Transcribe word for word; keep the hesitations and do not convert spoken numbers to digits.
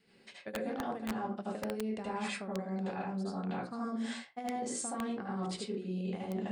Go ahead and open up affiliate dash program dot amazon dot com and sign up to be an